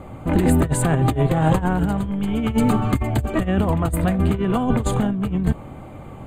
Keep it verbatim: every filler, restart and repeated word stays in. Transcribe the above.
Tristeza llegará a mí, pero más tranquilo busco a mí.